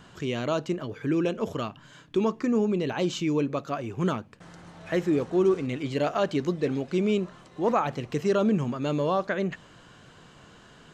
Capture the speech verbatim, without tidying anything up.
خيارات أو حلولا أخرى تمكنه من العيش والبقاء هناك، حيث يقول إن الإجراءات ضد المقيمين وضعت الكثير منهم أمام واقع